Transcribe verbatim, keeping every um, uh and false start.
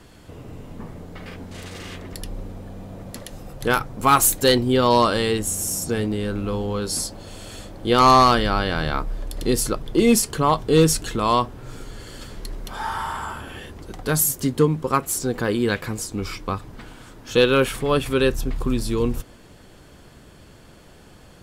Ja, was denn hier ist denn hier los? Ja, ja, ja, ja. Ist klar, ist klar, ist klar. Das ist die dumm bratzende K I, da kannst du nicht machen. Stellt euch vor, ich würde jetzt mit Kollision...